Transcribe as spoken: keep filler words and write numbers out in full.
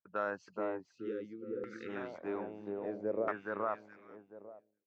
verdad es que sí hay un, es de un, es de rap, es de rap.